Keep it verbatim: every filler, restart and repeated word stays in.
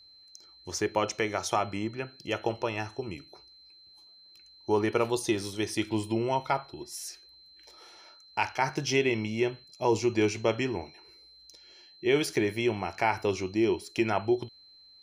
Você pode pegar sua Bíblia e acompanhar comigo. Vou ler para vocês os versículos do um ao quatorze. A carta de Jeremias aos judeus de Babilônia. Eu escrevi uma carta aos judeus que Nabucodonosor